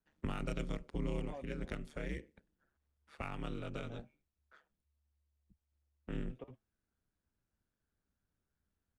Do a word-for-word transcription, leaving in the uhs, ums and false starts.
ما عدا ليفربول هو الوحيد اللي كان فايق فعمل الأداء ده. مم.